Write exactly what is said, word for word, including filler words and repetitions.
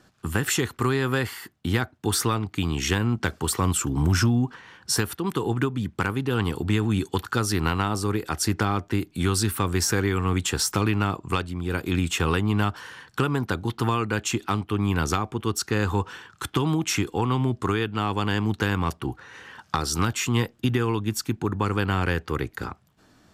Ve všech projevech jak poslankyň žen, tak poslanců mužů se v tomto období pravidelně objevují odkazy na názory a citáty Josifa Vissarionoviče Stalina, Vladimíra Ilíče Lenina, Klementa Gottwalda či Antonína Zápotockého k tomu či onomu projednávanému tématu a značně ideologicky podbarvená rétorika.